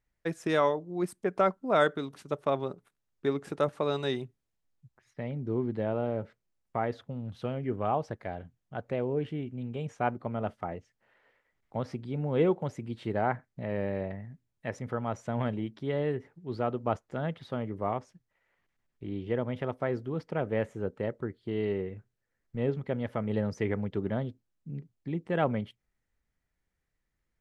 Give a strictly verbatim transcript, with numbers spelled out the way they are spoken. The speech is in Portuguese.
Vai ser algo espetacular pelo que você tá falando, pelo que você tá falando aí. Sem dúvida, ela faz com um sonho de valsa, cara. Até hoje ninguém sabe como ela faz. Conseguimos, eu consegui tirar eh, essa informação ali que é usado bastante o sonho de valsa. E geralmente ela faz duas travessas até, porque mesmo que a minha família não seja muito grande, literalmente